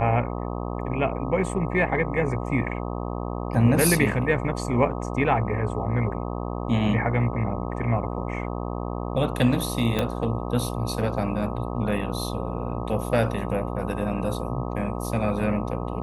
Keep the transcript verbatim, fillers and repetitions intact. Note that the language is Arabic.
لا، البايثون فيها حاجات جاهزه كتير، كان وده اللي نفسي. بيخليها في نفس الوقت تقيله على الجهاز وعلى الميموري. دي مم. حاجه ممكن ما- كتير ما يعرفهاش. والله كان نفسي أدخل قسم حسابات عندنا في الكلية، بس آه، متوفقتش بقى في إعدادي هندسة، كانت سنة زي ما أنت بتقول.